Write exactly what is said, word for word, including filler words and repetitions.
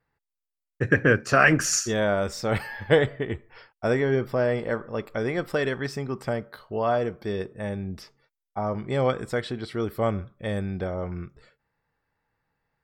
Tanks. Yeah, sorry. I think I've been playing every, like I think I've played every single tank quite a bit, and um, you know what? It's actually just really fun, and um,